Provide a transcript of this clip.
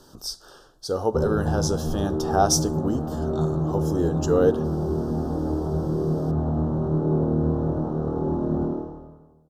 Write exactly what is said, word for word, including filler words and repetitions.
So I hope everyone has a fantastic week. Um, hopefully you enjoyed.